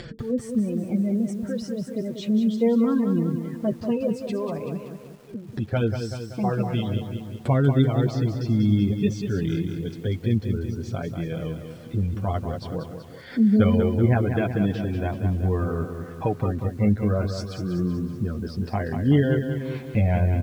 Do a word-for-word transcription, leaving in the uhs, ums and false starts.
listening, and then this person is going to change their mind. Like, play is joy. Because part of the part of the R C T history that's baked into it is this idea of in progress work. Mm-hmm. So we have a definition that we were hoping to anchor us through, you know, this entire year, and